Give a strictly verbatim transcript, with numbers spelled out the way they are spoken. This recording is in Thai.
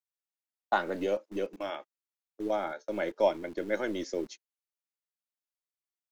ต่างกันเยอะเยอะมากเพราะว่าสมัยก่อนมันจะไม่ค่อยมีโซเชียล